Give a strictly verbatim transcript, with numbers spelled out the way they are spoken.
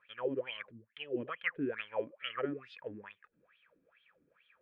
opinion är att båda partierna har överens om att